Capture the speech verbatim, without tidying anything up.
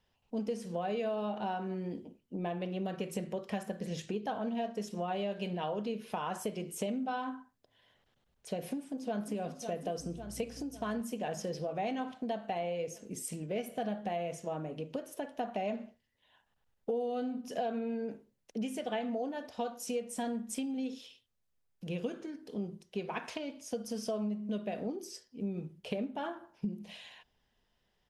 Und das war ja, ähm, ich meine, wenn jemand jetzt den Podcast ein bisschen später anhört, das war ja genau die Phase Dezember zweitausendfünfundzwanzig auf zweitausendsechsundzwanzig. Also es war Weihnachten dabei, es ist Silvester dabei, es war mein Geburtstag dabei. Und ähm, diese drei Monate hat es jetzt dann ziemlich gerüttelt und gewackelt, sozusagen nicht nur bei uns im Camper,